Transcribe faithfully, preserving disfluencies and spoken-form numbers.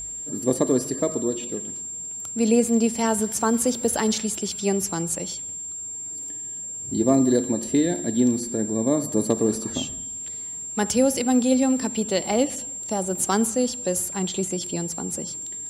С двадцатого стиха по двадцать четвёртый. Wir lesen die Verse zwanzig bis einschließlich vierundzwanzig. Евангелие от Матфея, одиннадцатая глава, с двадцатого стиха. Matthäus Evangelium, Kapitel elf, Verse zwanzig bis einschließlich vierundzwanzig.